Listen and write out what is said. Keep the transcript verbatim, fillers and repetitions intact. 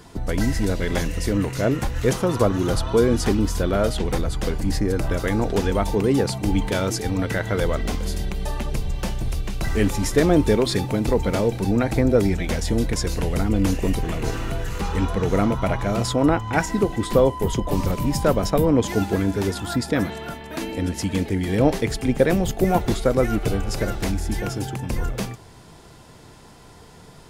el país y la reglamentación local, estas válvulas pueden ser instaladas sobre la superficie del terreno o debajo de ellas, ubicadas en una caja de válvulas. El sistema entero se encuentra operado por una agenda de irrigación que se programa en un controlador. El programa para cada zona ha sido ajustado por su contratista basado en los componentes de su sistema. En el siguiente video explicaremos cómo ajustar las diferentes características en su controlador.